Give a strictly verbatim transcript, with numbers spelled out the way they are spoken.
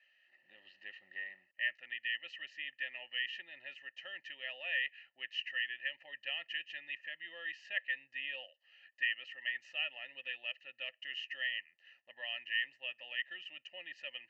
It was a different game. Anthony Davis received an ovation in his return to L A, which traded him for Doncic in the February second deal. Davis remained sidelined with a left adductor strain. LeBron James led the Lakers with twenty-seven